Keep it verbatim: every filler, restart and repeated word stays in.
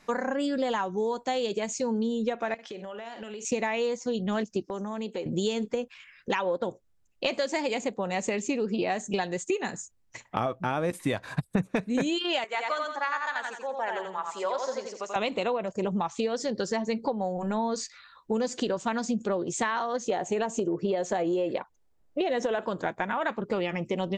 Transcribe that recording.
horrible, la bota y ella se humilla para que no le, no le hiciera eso y no, el tipo no, ni pendiente, la botó. Entonces ella se pone a hacer cirugías clandestinas. Ah, ah, bestia. Sí, allá contratan así como para los mafiosos, y supuestamente, ¿no? Bueno, que los mafiosos entonces hacen como unos, unos quirófanos improvisados y hace las cirugías ahí ella. Y en eso la contratan ahora, porque obviamente no,